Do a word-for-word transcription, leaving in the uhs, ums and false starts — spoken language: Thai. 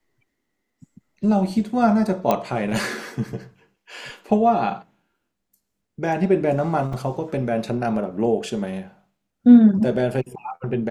เราคิดว่าน่าจะปลอดภัยนะเพราะว่าแบรนด์ที่เป็นแบรนด์น้ำมันเขาก็เป็นแบรนด์ชั้นนำระดับโลกใช่ไหมอืมแต่แบรนด์ไฟฟ้ามันเป็น